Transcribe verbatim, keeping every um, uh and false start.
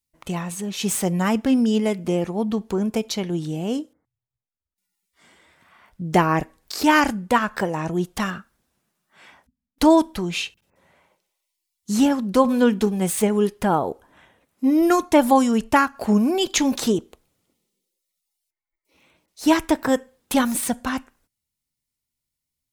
și să n-aibă milă de rodul pântecelui ei? Dar chiar dacă l-ar uita, totuși, eu, Domnul Dumnezeul tău, nu te voi uita cu niciun chip. Iată că te-am săpat